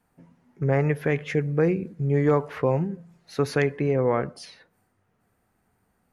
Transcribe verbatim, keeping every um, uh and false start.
Manufactured by New York firm Society Awards.